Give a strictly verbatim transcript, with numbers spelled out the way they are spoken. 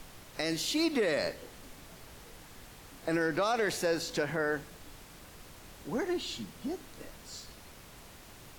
And she did. And her daughter says to her, where does she get this?